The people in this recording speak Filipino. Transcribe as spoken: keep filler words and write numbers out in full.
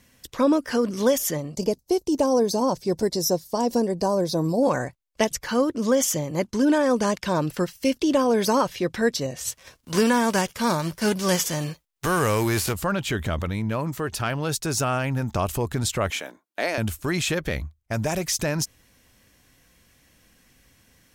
Promo code LISTEN to get fifty dollars off your purchase of five hundred dollars or more. That's code LISTEN at Blue Nile dot com for fifty dollars off your purchase. Blue Nile dot com, code LISTEN. Burrow is a furniture company known for timeless design and thoughtful construction, and free shipping, and that extends